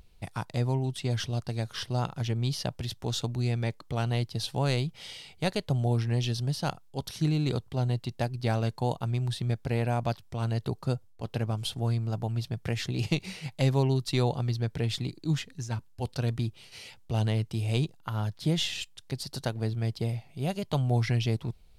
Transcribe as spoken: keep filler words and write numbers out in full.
a evolúcia šla tak, jak šla a že my sa prispôsobujeme k planéte svojej, jak je to možné, že sme sa odchýlili od planéty tak ďaleko a my musíme prerábať planétu k potrebám svojim, lebo my sme prešli evolúciou a my sme prešli už za potreby planéty, hej. A tiež, keď si to tak vezmete, jak je to možné, že je tu